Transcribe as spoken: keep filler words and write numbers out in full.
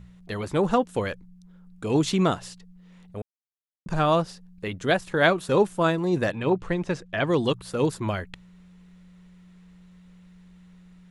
There was no help for it. Go she must. And when she came to the palace, they dressed her out so finely that no princess ever looked so smart.